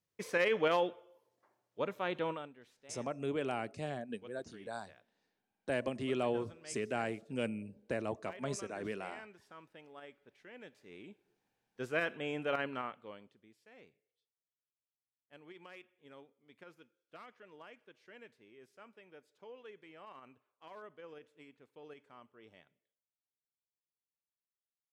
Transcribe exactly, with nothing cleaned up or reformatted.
say, well, what if I don't understand สามารถนื้อเวลาแค่หนึ่งวินาทีได้แต่บางทีเราเสียดายเงินแต่เรากลับไม่เสียดายเวลา Does that mean that I'm not going to be saved? And we might, you know, because the doctrine like the Trinity is something that's totally beyond our ability to fully comprehend.